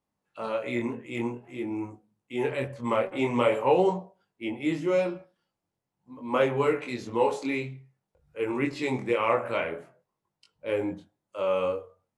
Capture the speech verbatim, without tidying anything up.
uh, in in in in at my in my home in Israel. My work is mostly enriching the archive and uh,